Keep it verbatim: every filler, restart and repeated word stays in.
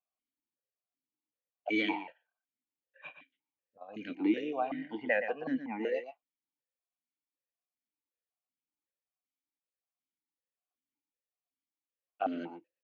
Ây da, thì hợp lý quá. Ủa khi nào tính nào đấy? Ờ,